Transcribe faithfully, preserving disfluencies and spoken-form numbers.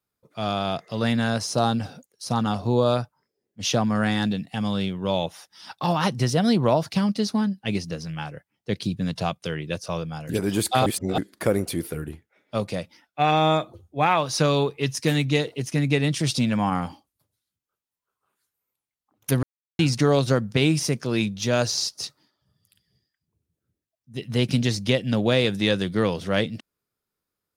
uh, Elena San Sanahua, Michelle Morand, and Emily Rolfe. Oh, I, does Emily Rolfe count as one? I guess it doesn't matter. They're keeping the top thirty. That's all that matters. Yeah, they're just uh, cutting two thirty. Okay. Uh, wow. So it's gonna get it's gonna get interesting tomorrow. The these girls are basically just they can just get in the way of the other girls, right?